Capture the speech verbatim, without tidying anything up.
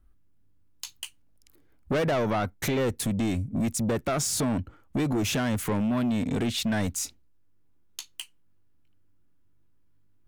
weather over clear today with better sun wey go shine from morning reach night.